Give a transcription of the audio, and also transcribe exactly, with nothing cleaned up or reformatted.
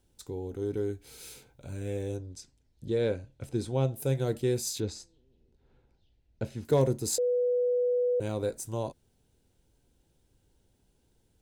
Skoruru. And yeah, if there's one thing, I guess, just if you've got a decision now that's not